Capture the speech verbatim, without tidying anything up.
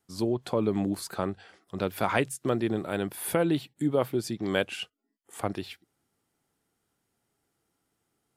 so tolle Moves kann. Und dann verheizt man den in einem völlig überflüssigen Match. Fand ich